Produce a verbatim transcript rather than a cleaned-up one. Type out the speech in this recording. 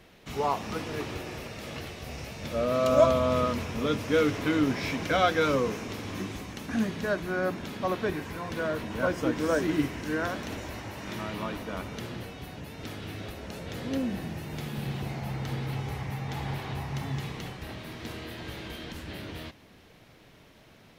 Wow, look at it. Uh, let's go to Chicago. It has uh, jalapenos, you know, the yes, spicy I rice. See. Yeah. I like that. Mm.